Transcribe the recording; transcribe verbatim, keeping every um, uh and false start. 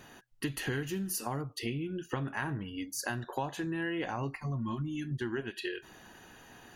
Detergents are obtained from amides and quaternary alkylammonium derivative.